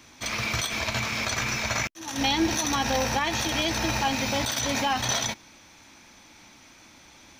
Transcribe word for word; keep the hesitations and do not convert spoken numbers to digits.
În moment vom adăuga și restul cantității de zahăr.